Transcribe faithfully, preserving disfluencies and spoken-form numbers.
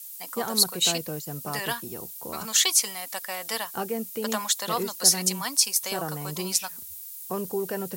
ja ammattitaitoisempaa tukijoukkoa. Agenttini ja ystäväni Sarah Mendes on kulkenut